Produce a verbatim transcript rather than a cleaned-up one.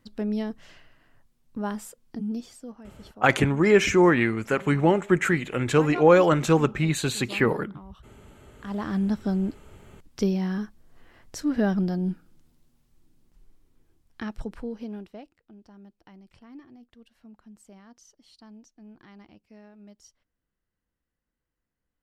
Bei mir war es nicht so häufig vor. I can reassure you that we won't retreat until the oil, until the peace is secured. Auch alle anderen der Zuhörenden. Apropos hin und weg und damit eine kleine Anekdote vom Konzert. Ich stand in einer Ecke mit